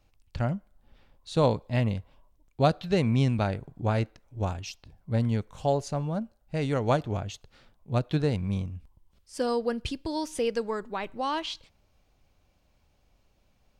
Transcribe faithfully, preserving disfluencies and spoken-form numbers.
term. So, Annie, what do they mean by whitewashed? When you call someone, hey, you're whitewashed, what do they mean? So when people say the word whitewashed,